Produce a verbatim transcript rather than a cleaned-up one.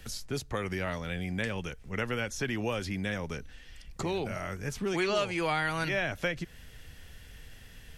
It's this part of the Ireland, and he nailed it. Whatever that city was, he nailed it. Cool. And, uh, it's really we cool. love you, Ireland. Yeah, thank you.